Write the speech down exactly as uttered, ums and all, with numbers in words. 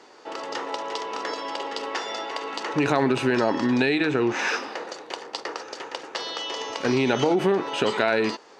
Hier gaan we dus weer naar beneden, zo. En hier naar boven. Zo, kijk.